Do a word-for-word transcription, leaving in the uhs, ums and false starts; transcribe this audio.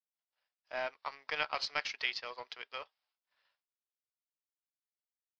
Um, I'm going to add some extra details onto it though.